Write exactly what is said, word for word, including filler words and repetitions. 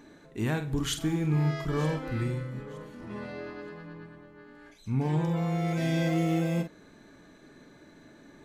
як бурштину кроплі мої.